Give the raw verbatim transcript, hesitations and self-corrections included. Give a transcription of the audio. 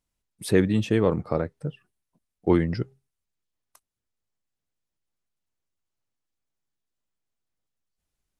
Sevdiğin şey var mı, karakter? Oyuncu?